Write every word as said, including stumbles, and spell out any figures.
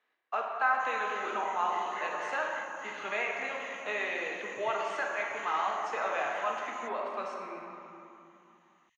Og der deler du enormt meget ud af dig selv, dit privatliv. Øh, du bruger dig selv rigtig meget til at være frontfigur for sådan